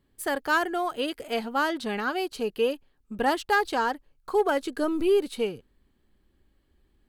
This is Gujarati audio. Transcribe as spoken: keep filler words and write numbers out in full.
સરકારનો એક અહેવાલ જણાવે છે કે ભ્રષ્ટાચાર ખૂબ જ ગંભીર છે.